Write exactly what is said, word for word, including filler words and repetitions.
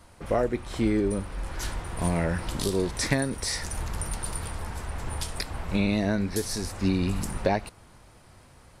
barbecue, our little tent, and this is the back